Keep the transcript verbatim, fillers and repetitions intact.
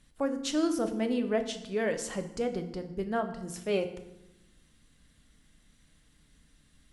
for the chills of many wretched years had deadened and benumbed his faith.